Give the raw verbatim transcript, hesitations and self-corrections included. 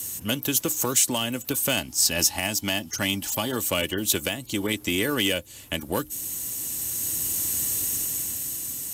is the first line of defense as hazmat-trained firefighters evacuate the area and work